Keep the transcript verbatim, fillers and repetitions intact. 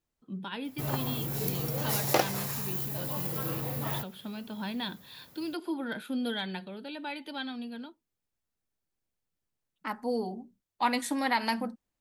বাড়িতে তৈরি মানে খাবারটা আমি একটু বেশি পছন্দ করি। সবসময় তো হয় না। তুমি তো খুব রা- সুন্দর রান্না করো, তাহলে বাড়িতে বানাওনি কেন? আপু, অনেক সময় রান্না করতে